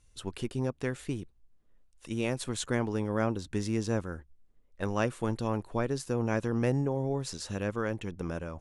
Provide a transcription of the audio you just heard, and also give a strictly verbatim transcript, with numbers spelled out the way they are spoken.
were kicking up their feet. The ants were scrambling around as busy as ever, and life went on quite as though neither men nor horses had ever entered the meadow.